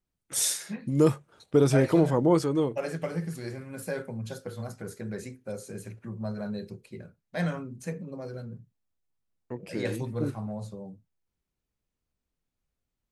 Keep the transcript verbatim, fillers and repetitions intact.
No, pero se ve Parece, como una- famoso, ¿no? parece, parece que estuviese en un estadio con muchas personas, pero es que el Besiktas es el club más grande de Turquía. Bueno, el segundo más grande. Ok. Y el fútbol es famoso.